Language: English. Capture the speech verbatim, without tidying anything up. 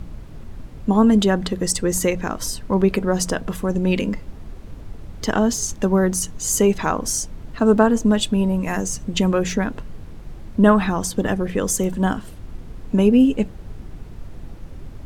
Mom and Jeb took us to a safe house, where we could rest up before the meeting. To us, the words safe house have about as much meaning as jumbo shrimp. No house would ever feel safe enough. Maybe if